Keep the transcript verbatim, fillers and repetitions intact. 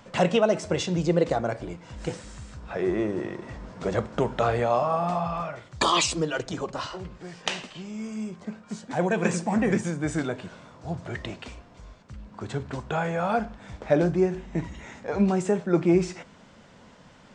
ठरकी वाला एक्सप्रेशन दीजिए मेरे कैमरा के लिए। हाय गजब टूटा यार, काश में लड़की होता। ओ बेटे की, I would have responded. This is this is lucky. ओ बेटे की, गजब टूटा यार। Hello dear, myself Lokesh.